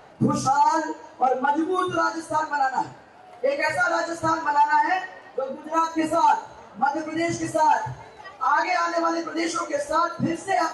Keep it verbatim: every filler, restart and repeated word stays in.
खुशहाल और मजबूत राजस्थान बनाना है। एक ऐसा राजस्थान बनाना है जो गुजरात के साथ, मध्य प्रदेश के साथ, आगे आने वाले प्रदेशों के साथ फिर से